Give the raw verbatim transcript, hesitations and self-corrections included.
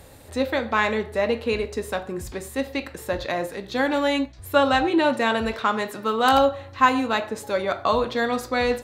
different binder dedicated to something specific such as journaling. So let me know down in the comments below how you like to store your old journal spreads,